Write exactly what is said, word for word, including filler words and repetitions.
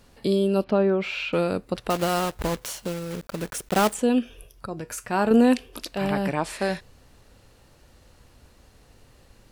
I no to już podpada pod kodeks pracy, kodeks karny. Paragrafy.